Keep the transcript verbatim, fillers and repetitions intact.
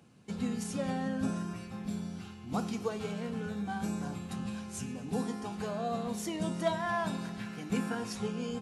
Du ciel, moi qui voyais le mal partout, si l'amour est encore sur terre, rien n'efface les